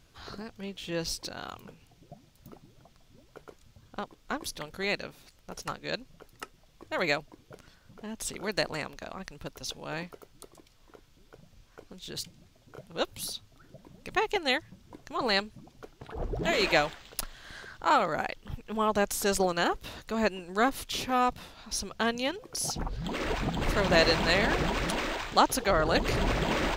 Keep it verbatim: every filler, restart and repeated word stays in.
Let me just, um... Oh, I'm still in creative. That's not good. There we go. Let's see, where'd that lamb go? I can put this away. Let's just... Whoops. Get back in there. Come on, lamb. There you go. Alright. While that's sizzling up, go ahead and rough chop some onions. Throw that in there. Lots of garlic.